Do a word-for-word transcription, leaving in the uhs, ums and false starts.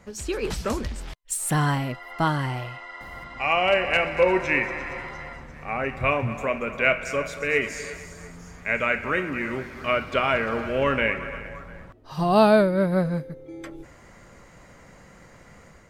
A serious bonus. Sci-fi. I am Moji. I come from the depths of space, and I bring you a dire warning. Horror.